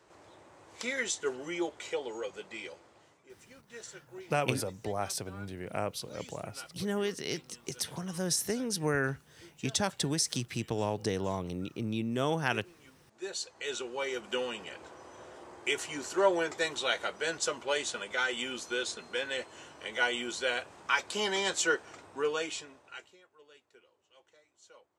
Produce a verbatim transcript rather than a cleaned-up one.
Here's the real killer of the deal. If you disagree, that was a blast of an interview. Absolutely a blast. You know, it's it, it's one of those things where you talk to whiskey people all day long, and and you know how to. This is a way of doing it. If you throw in things like I've been someplace and a guy used this and been there and a guy used that, I can't answer relation. I can't relate to those. Okay, so.